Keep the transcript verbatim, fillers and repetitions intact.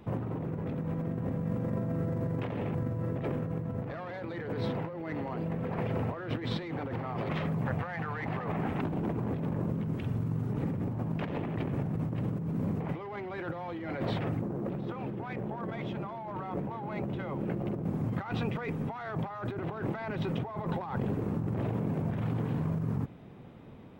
Arrowhead leader, this is Blue Wing one. Orders received into college. Preparing to regroup. Blue Wing leader to all units. Assume flight formation all around Blue Wing two. Concentrate firepower to divert bandits at twelve o'clock.